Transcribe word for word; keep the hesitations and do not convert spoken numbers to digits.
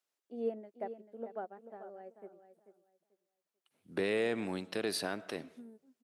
y en el capítulo va basado a ese dicho. Ve, muy interesante. Ujú.